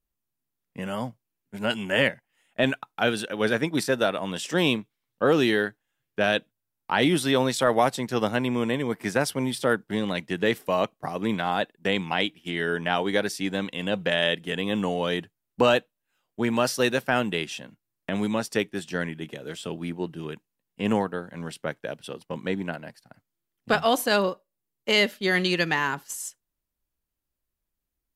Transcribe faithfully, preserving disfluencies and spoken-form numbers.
You know, there's nothing there. And I was, was I think we said that on the stream earlier that I usually only start watching till the honeymoon anyway, because that's when you start being like, did they fuck? Probably not. They might hear. Now we got to see them in a bed getting annoyed. But we must lay the foundation and we must take this journey together. So we will do it in order and respect the episodes, but maybe not next time. But yeah. Also, if you're new to M A F S,